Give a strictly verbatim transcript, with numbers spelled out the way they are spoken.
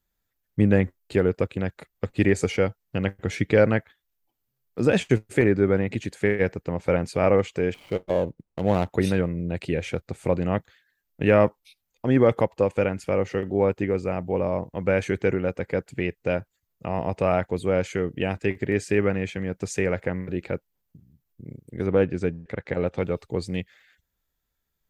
mindenki előtt, akinek, aki részese ennek a sikernek. Az első fél időben én kicsit féltettem a Ferencvárost, és a, a Monákói nagyon nekiesett a Fradinak. Ugye a, amiből kapta a Ferencváros a gólt, igazából a, a belső területeket védte a, a találkozó első játék részében, és emiatt a széleken pedig hát igazából egy az egyikre kellett hagyatkozni.